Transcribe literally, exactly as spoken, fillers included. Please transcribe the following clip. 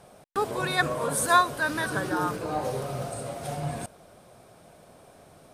Upuriem uz zelta medaļām.